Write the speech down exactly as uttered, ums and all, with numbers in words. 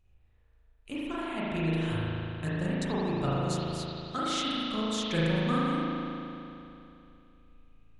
If I had been at home and they told me Bubbles was, I should have gone straight on mine.